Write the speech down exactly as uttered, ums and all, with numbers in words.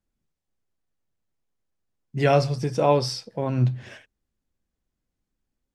Ja, so sieht's aus. Und